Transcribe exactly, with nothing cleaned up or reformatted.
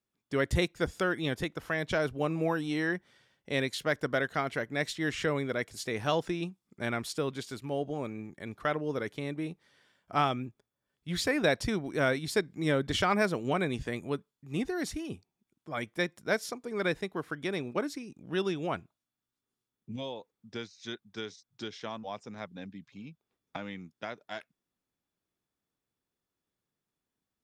Do I take the third, you know, take the franchise one more year and expect a better contract next year, showing that I can stay healthy and I'm still just as mobile and incredible that I can be? Um, you say that too. Uh, you said, you know, Deshaun hasn't won anything. Well, neither is he. Like that, that's something that I think we're forgetting. What has he really won? Well, does does Deshaun Watson have an M V P? I mean, that I,